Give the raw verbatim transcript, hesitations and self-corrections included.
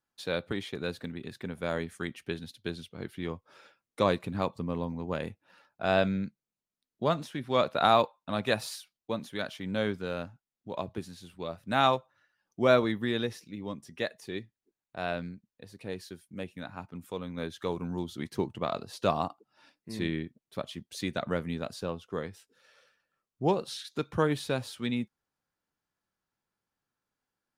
So I appreciate there's going to be, it's going to vary for each business to business, but hopefully your guide can help them along the way. Um, once we've worked that out, and I guess once we actually know the what our business is worth now, where we realistically want to get to, um, it's a case of making that happen, following those golden rules that we talked about at the start mm. to, to actually see that revenue, that sales growth. What's the process we need